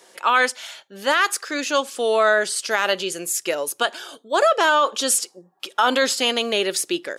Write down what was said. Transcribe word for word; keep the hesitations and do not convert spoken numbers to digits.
ours, that's crucial for strategies and skills. But what about just understanding native speakers?